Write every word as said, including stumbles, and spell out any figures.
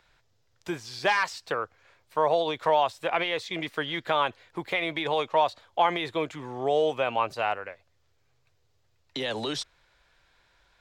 disaster for Holy Cross. I mean, excuse me, for UConn, who can't even beat Holy Cross. Army is going to roll them on Saturday. Yeah, loose.